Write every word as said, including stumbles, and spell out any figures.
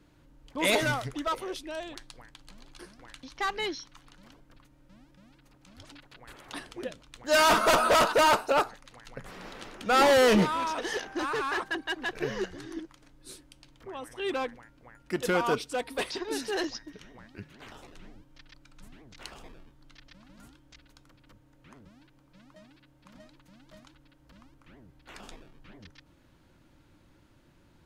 Los, äh. Alter, die Waffe, schnell! Ich kann nicht! Ja. Nein! Du hast Reda getötet! Getötet!